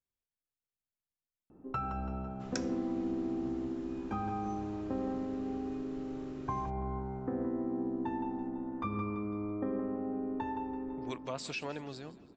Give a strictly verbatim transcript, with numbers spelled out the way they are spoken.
Wo, warst du schon mal im Museum?